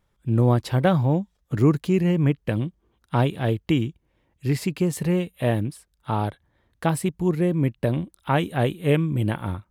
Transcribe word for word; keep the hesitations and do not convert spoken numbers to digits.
ᱱᱚᱣᱟ ᱪᱷᱟᱰᱟᱦᱚᱸ ᱨᱩᱲᱠᱤ ᱨᱮ ᱢᱤᱫᱴᱟᱝ ᱟᱭ ᱟᱭ ᱴᱤ, ᱨᱤᱥᱤᱠᱮᱥ ᱨᱮ ᱮᱭᱢᱥ ᱟᱨ ᱠᱟᱥᱤᱯᱩᱨ ᱨᱮ ᱢᱤᱫᱴᱟᱝ ᱟᱭ ᱟᱭ ᱮᱢ ᱢᱮᱱᱟᱜᱼᱟ ᱾